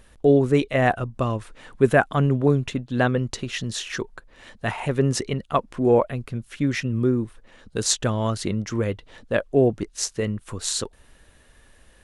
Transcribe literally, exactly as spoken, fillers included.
All the air above with their unwonted lamentations shook. The heavens in uproar and confusion move. The stars in dread their orbits then forsook.